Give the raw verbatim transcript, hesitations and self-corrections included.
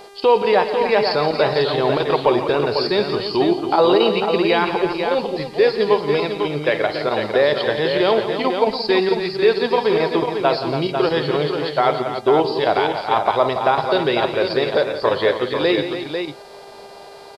sobre a criação da região metropolitana Centro-Sul, além de criar o Fundo de Desenvolvimento e Integração desta região e o Conselho de Desenvolvimento das Micro-Regiões do Estado do Ceará. A parlamentar também apresenta projeto de lei